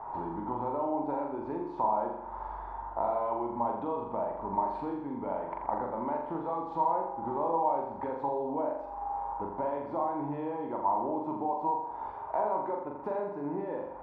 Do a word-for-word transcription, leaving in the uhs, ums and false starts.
because I don't want to have this inside uh, with my dust bag, with my sleeping bag. I got the mattress outside because otherwise it gets all wet. The bags are in here, you got my water bottle, and I've got the tent in here.